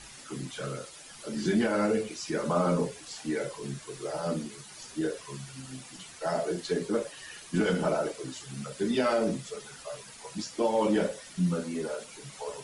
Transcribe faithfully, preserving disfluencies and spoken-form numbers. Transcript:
cominciare a disegnare, che sia a mano, che sia con i programmi, che sia con il digitale, eccetera. Bisogna imparare quali sono i materiali, bisogna fare un po' di storia, in maniera anche un po'